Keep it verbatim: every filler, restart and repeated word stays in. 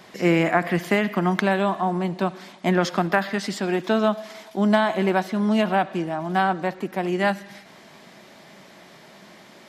eh, a crecer con un claro aumento en los contagios y, sobre todo, una elevación muy rápida, una verticalidad